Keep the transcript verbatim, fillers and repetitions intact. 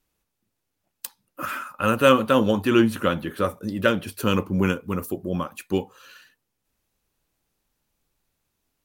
and I don't I don't want to lose grandeur because you don't just turn up and win a win a football match, but